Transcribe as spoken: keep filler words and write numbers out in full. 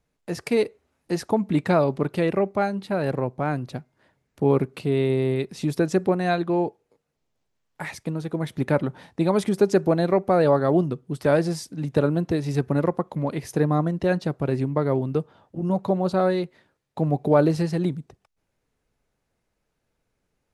Es que es complicado porque hay ropa ancha de ropa ancha. Porque si usted se pone algo, ah, es que no sé cómo explicarlo. Digamos que usted se pone ropa de vagabundo. Usted a veces, literalmente, si se pone ropa como extremadamente ancha, parece un vagabundo. Uno cómo sabe como cuál es ese límite.